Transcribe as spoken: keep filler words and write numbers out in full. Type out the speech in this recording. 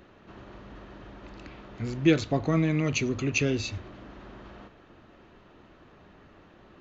сбер спокойной ночи выключайся